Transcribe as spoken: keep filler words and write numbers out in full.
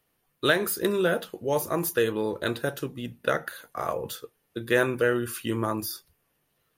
Langs Inlet was unstable and had to be dug out again very few months.